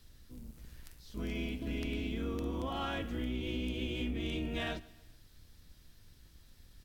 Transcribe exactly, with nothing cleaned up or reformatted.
Sweetly you are dreaming as